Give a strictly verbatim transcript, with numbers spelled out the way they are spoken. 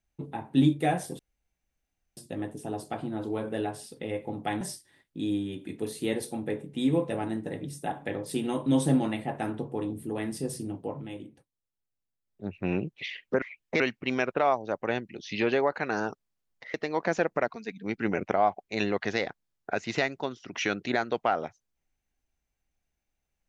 aplicas, o sea, te metes a las páginas web de las eh, compañías y, y pues si eres competitivo te van a entrevistar, pero sí, no, no se maneja tanto por influencia, sino por mérito. Ujú. Pero, pero el primer trabajo, o sea, por ejemplo, si yo llego a Canadá, ¿qué tengo que hacer para conseguir mi primer trabajo? En lo que sea, así sea en construcción tirando palas.